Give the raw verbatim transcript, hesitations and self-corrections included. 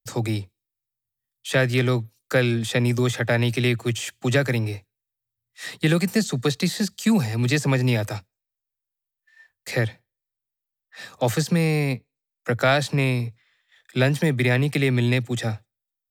होगी। शायद ये लोग कल शनि दोष हटाने के लिए कुछ पूजा करेंगे। ये लोग इतने सुपरस्टिशियस क्यों हैं, मुझे समझ नहीं आता। खैर, ऑफिस में प्रकाश ने लंच में बिरयानी के लिए मिलने पूछा।